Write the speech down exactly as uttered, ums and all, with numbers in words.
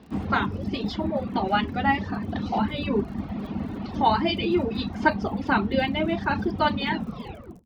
สามสี่ชั่วโมงต่อวันก็ได้ค่ะแต่ขอให้อยู่ขอให้ได้อยู่อีกสักสองสามเดือนได้ไหมคะคือตอนเนี้ย